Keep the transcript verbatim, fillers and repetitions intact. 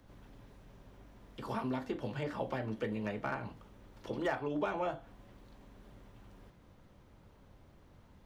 ความรักที่ผมให้เขาไปมันเป็นยังไงบ้างผมอยากรู้บ้างว่า